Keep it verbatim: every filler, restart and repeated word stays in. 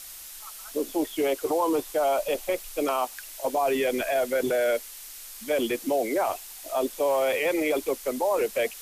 de socioekonomiska effekterna av vargen är väl väldigt många. Alltså en helt uppenbar effekt